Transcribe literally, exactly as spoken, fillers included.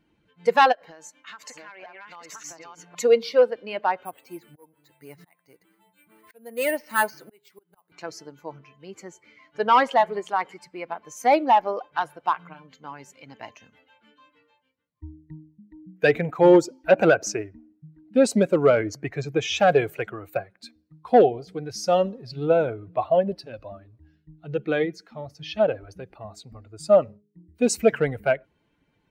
Developers have to carry out noise studies to ensure that nearby properties won't be affected. From the nearest house, which would not be closer than four hundred metres, the noise level is likely to be about the same level as the background noise in a bedroom. They can cause epilepsy. This myth arose because of the shadow flicker effect, caused when the sun is low behind the turbine and the blades cast a shadow as they pass in front of the sun. This flickering effect